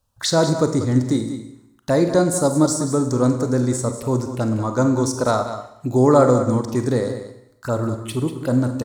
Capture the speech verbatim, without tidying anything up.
ಲಕ್ಷಾಧಿಪತಿ ಹೆಂಡತಿ Titan submersible ದುರಂತದಲ್ಲಿ ಸತ್ತೋದು ತನ್ನ ಮಗಂಗೋಸ್ಕರ ಗೋಳಾಡೋದು ನೋಡ್ತಿದ್ರೆ ಕರುಳು ಚುರುಕ್ಕನ್ನತ್ತೆ.